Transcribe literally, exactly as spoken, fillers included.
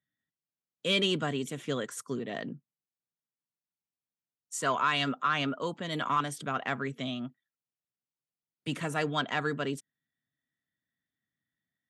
anybody to feel excluded. So I am I am open and honest about everything because I want everybody to